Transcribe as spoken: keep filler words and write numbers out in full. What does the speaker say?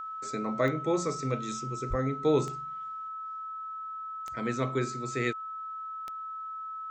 Você não paga imposto, acima disso você paga imposto. A mesma coisa se você